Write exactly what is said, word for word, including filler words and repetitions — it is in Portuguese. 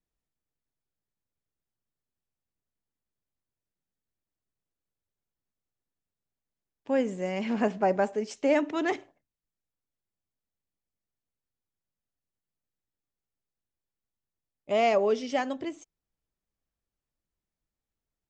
Pois é, mas vai bastante tempo, né? É, hoje já não precisa.